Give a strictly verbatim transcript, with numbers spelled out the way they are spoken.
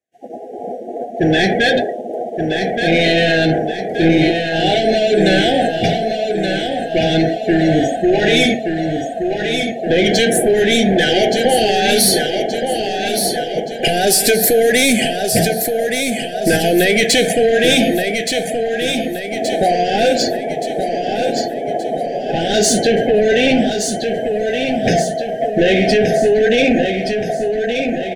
Connected. Connected. And connected. And auto mode now. Auto mode now. Gone through forty. Through forty. Negative forty. Now pause. Now pause. Pause to forty. Pause to forty. Now negative forty. Negative forty. Negative pause. Pause. Positive forty. Positive forty. Negative forty. Negative forty.